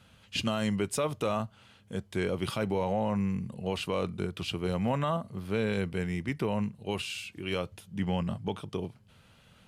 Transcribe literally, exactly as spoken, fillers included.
שניים בצוותא, את אביחי בוארון, ראש ועד תושבי עמונה, ובני ביטון, ראש עיריית דימונה. בוקר טוב.